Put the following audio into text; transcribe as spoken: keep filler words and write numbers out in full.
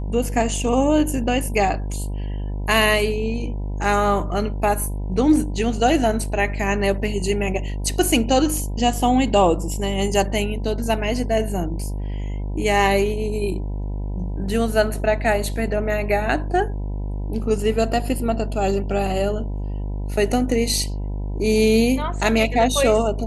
duas cachorras e dois gatos. Aí, ah, ano pass... de, uns, de uns dois anos pra cá, né, eu perdi minha gata. Tipo assim, todos já são idosos, né? Já tem todos há mais de dez anos. E aí, de uns anos pra cá, a gente perdeu minha gata. Inclusive, eu até fiz uma tatuagem pra ela. Foi tão triste. E Nossa, a minha amiga, depois cachorra